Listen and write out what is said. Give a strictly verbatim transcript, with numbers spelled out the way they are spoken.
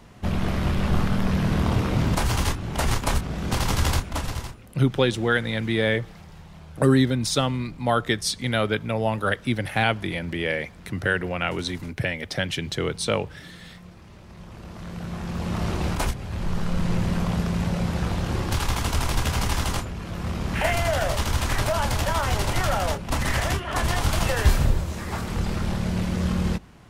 who plays where in the N B A, or even some markets, you know, that no longer even have the N B A compared to when I was even paying attention to it. So